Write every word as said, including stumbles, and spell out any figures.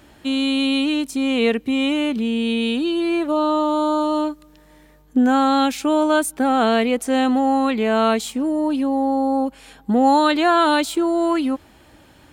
и терпеливо нашел старец молящую, молящую.